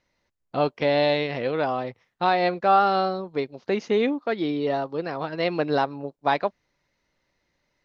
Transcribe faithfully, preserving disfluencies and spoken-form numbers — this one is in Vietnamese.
OK, hiểu rồi. Thôi em có việc một tí xíu, có gì, à, bữa nào anh em mình làm một vài cốc